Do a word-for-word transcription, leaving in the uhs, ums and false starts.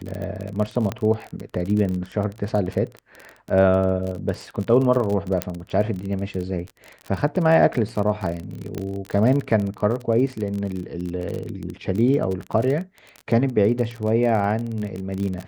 مرسى مطروح تقريبا شهر تسعة اللي فات. آه بس كنت اول مره اروح بقى، فما كنتش عارف الدنيا ماشيه ازاي، فاخدت معايا اكل الصراحه يعني. وكمان كان قرار كويس لان ال- ال- الشاليه او القريه كانت بعيده شويه عن المدينه،